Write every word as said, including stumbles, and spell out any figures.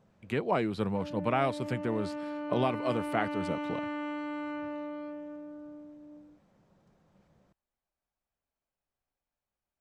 get why he was emotional, but I also think there was a lot of other factors at play.